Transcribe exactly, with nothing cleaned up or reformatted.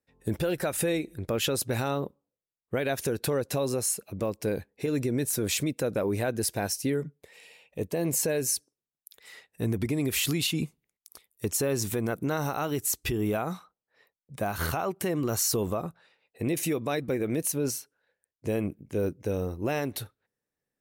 In Perek Kafei, in Parshas Behar, right after the Torah tells us about the Heilige Mitzvah of Shemitah that we had this past year, it then says, in the beginning of Shlishi, it says, V'natna ha'aretz pirya, v'achaltem lasova, and if you abide by the mitzvahs, then the, the land